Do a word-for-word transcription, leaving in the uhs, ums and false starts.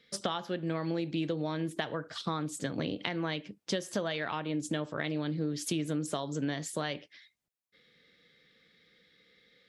thoughts would normally be the ones that were constantly. And like, just to let your audience know, for anyone who sees themselves in this, like,